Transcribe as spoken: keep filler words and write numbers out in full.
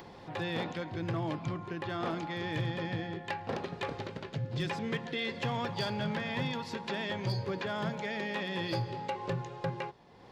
दे गगनों टुट जाएंगे। जिस मिट्टी चों जन्मे उससे मुक जाएंगे।